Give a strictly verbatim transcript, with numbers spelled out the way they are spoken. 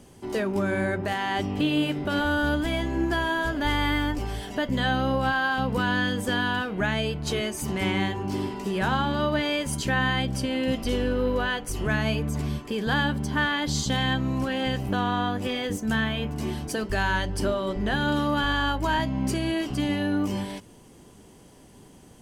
There were bad people in the land, but Noah was a righteous man. He always tried to do what's right. He loved Hashem with all his might. So God told Noah what to do.